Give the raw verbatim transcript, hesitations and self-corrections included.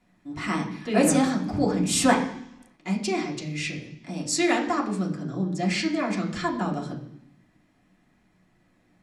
派，而且很酷很帅。哎，这还真是。哎，虽然大部分可能我们在市面上看到的很